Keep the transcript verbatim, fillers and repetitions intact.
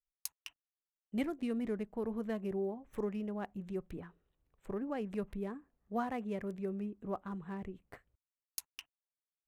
Nĩ rũthiomi rũrĩkũ rũhũthagĩrũo bũrũri-inĩ wa Ethiopia? Bũrũri wa Ethiopia waragia rũthiomi rwa Amharic.